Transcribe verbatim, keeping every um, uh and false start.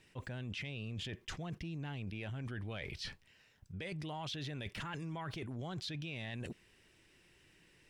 Unchanged at twenty ninety a hundredweight. Big losses in the cotton market once again.